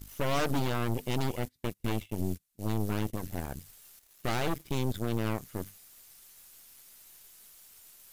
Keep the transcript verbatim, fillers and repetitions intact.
far beyond any expectation we might have had. Five teams went out for